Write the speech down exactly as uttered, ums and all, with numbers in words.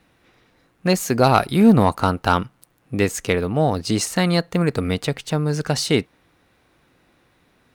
ですが、言うのは簡単ですけれども、実際にやってみるとめちゃくちゃ難しい。